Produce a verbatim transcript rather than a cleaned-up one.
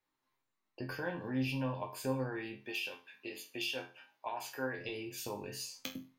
The current regional auxiliary bishop is Bishop Oscar A. Solis.